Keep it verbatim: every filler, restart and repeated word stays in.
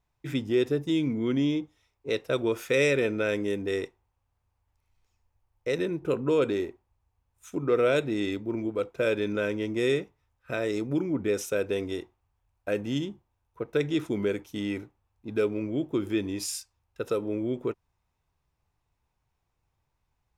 fijetati nguni e tago feere nange nde eɗen toɗɗoɗe fuɗɗorade ɓurgu ɓattade nange nge ha e ɓurgu destade nge adi ko tagi fu mercure ɗiɗaɓu ngu ko Venus tataɓu ngu ko